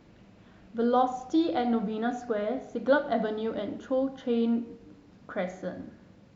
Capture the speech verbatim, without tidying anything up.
Velocity at Novena Square Siglap Avenue and Cochrane Crescent